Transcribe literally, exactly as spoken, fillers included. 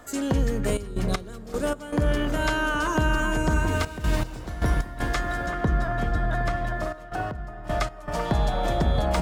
சிந்தை நலமுறவல்டா